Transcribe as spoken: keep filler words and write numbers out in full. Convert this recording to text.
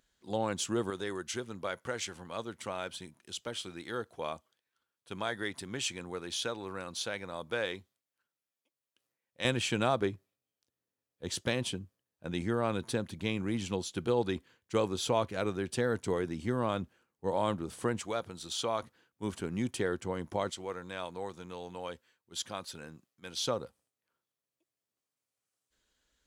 Lawrence River, they were driven by pressure from other tribes, especially the Iroquois, to migrate to Michigan, where they settled around Saginaw Bay. Anishinaabe expansion and the Huron attempt to gain regional stability drove the Sauk out of their territory. The Huron were armed with French weapons. The Sauk moved to a new territory in parts of what are now northern Illinois, Wisconsin, and Minnesota.